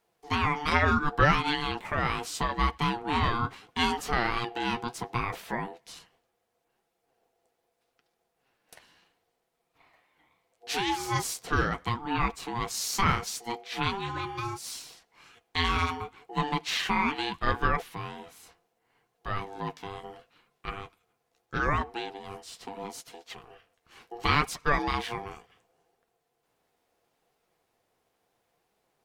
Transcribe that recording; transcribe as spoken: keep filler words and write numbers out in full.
They are now abiding in Christ so that they will, in time, be able to bear fruit. Jesus taught that we are to assess the genuineness and the maturity of our faith by looking at our obedience to his teaching. That's our measurement.